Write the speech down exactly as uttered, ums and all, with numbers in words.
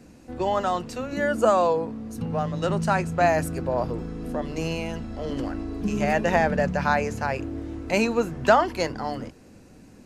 Going on two years old, bought him a Little Tikes basketball hoop. From then on, he had to have it at the highest height. And he was dunking on it.